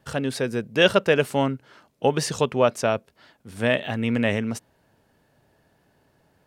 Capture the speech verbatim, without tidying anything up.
איך אני עושה את זה דרך הטלפון, או בשיחות וואטסאפ, ואני מנהל מסע.